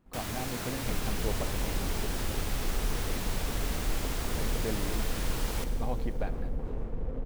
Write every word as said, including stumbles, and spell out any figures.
ก่อนหน้านี้เขายังเห็นทำตัวปกติเรียนรู้แล้วเขาคิดแบบนั้น